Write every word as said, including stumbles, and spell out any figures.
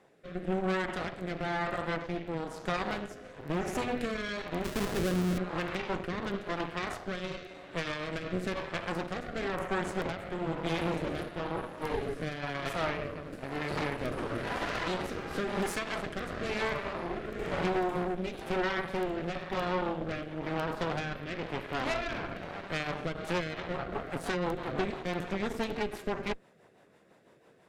You were talking about other people's comments. Do you think, uh, do you think when, when people comment on a cosplay, uh, like you said, as a cosplayer, of course, you have to be able to let go with, uh, sorry, I didn't hear that. So you said as a cosplayer, you need to learn to let go when you also have negative comments. Uh, but, uh, so, do you, do you think it's for people?